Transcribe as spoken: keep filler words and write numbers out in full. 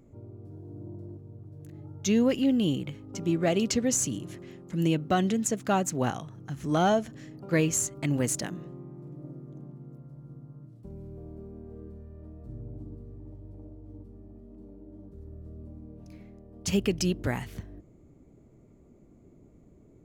Do what you need to be ready to receive from the abundance of God's well of love, grace, and wisdom. Take a deep breath.